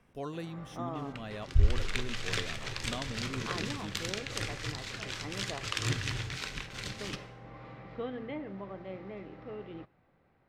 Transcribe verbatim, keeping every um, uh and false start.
പൊള്ളയും ശൂന്യവുമായ ഓടക്കുഴൽ പോലെയാണ് നാം 오로രുത്തരും